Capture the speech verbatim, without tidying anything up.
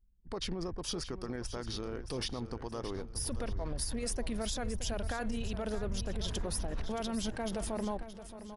Płacimy za to wszystko, to nie jest tak, że ktoś nam to podaruje. Super pomysł. Jest taki w Warszawie przy Arkadii i bardzo dobrze, że takie rzeczy powstają. Uważam, że każda forma